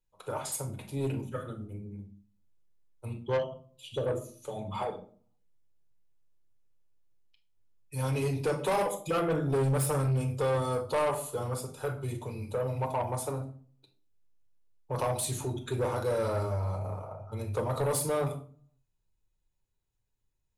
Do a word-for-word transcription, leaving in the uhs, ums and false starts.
كده احسن بكتير فعلا من من تقعد تشتغل في محل. يعني انت بتعرف تعمل مثلا، انت بتعرف يعني مثلا تحب يكون تعمل مطعم مثلا، مطعم سي فود كده حاجة، يعني انت معاك راس مال.